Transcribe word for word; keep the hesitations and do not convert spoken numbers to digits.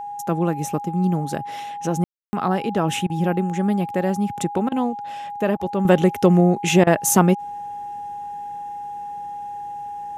stavu legislativní nouze. Zazněly ale i další výhrady, můžeme některé z nich připomenout, které potom vedly k tomu, že sami